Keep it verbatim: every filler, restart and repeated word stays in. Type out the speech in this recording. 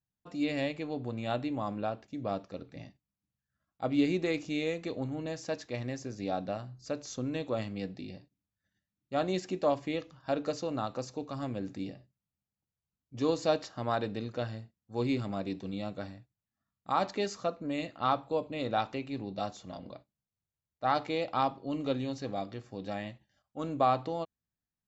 یہ ہے کہ وہ بنیادی معاملات کی بات کرتے ہیں۔ اب یہی دیکھیے کہ انہوں نے سچ کہنے سے زیادہ سچ سننے کو اہمیت دی ہے، یعنی اس کی توفیق ہر کس و ناکس کو کہاں ملتی ہے۔ جو سچ ہمارے دل کا ہے وہی ہماری دنیا کا ہے۔ آج کے اس خط میں آپ کو اپنے علاقے کی رودات سناؤں گا تاکہ آپ ان گلیوں سے واقف ہو جائیں، ان باتوں